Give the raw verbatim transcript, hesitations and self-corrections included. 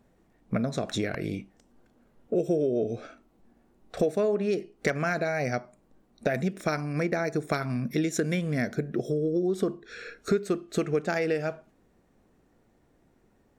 มันต้องสอบ จี อาร์ อี โอ้โห TOEFL นี่แกมมาได้ครับแต่ที่ฟังไม่ได้คือฟัง listening เนี่ยคือโอ้โหสุดคือสุดสุดหัวใจเลยครับ